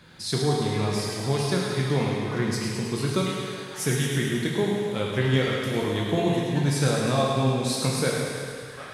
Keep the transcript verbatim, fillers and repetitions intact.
Сьогодні у нас в гостях відомий український композитор Сергій Федютиков, прем'єра твору якого відбудеться на одному з концертів.